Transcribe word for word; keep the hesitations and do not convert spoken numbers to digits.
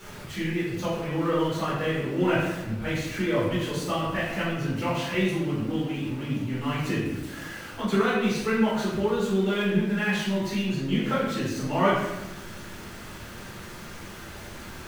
Opportunity at the top of the order alongside David Warner. And pace trio of Mitchell Starr, Pat Cummins and Josh Hazelwood will be reunited. On to rugby, Springbok supporters will learn who the national team's new coach is tomorrow.